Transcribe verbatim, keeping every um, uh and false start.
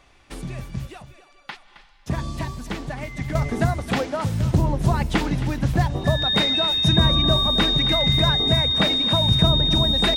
Tap, tap the skins, I hate your girl cause I'm a swinger. Full of fly cuties with a snap on my finger. So now you know I'm good to go. Got mad crazy hoes, come and join the